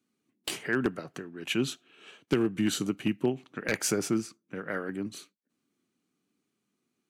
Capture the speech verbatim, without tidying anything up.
cared about their riches, their abuse of the people, their excesses, their arrogance.